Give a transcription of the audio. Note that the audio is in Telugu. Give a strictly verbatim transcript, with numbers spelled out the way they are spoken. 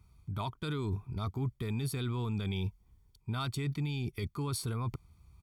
డాక్టరు నాకు టెన్నిస్ ఎల్బో ఉందని, నా చేతిని ఎక్కువ శ్రమ